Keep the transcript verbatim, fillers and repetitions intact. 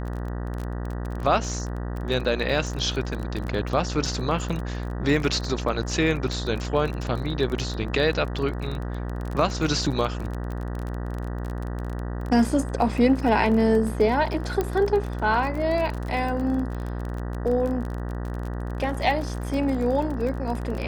Was wären deine ersten Schritte mit dem Geld? Was würdest du machen? Wem würdest du davon erzählen? Würdest du deinen Freunden, Familie, würdest du den Geld abdrücken? Was würdest du machen? Das ist auf jeden Fall eine sehr interessante Frage. Ähm, und ganz ehrlich, zehn Millionen wirken auf den